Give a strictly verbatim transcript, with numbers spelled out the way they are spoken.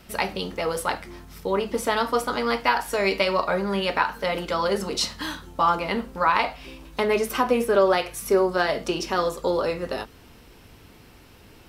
I think there was like forty percent off or something like that, so they were only about thirty dollars, which bargain, right? And they just had these little like silver details all over them.